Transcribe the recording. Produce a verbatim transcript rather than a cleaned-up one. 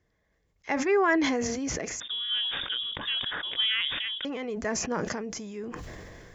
Everyone has this experience and it does not come to you